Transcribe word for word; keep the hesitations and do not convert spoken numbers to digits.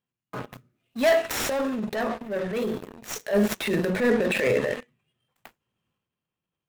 Yet some doubt remains as to the perpetrator.